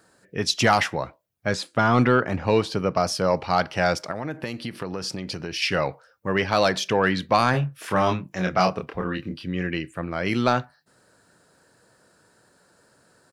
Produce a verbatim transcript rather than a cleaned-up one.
It's Joshua. As founder and host of the Basel podcast, I want to thank you for listening to this show, where we highlight stories by, from, and about the Puerto Rican community from La Isla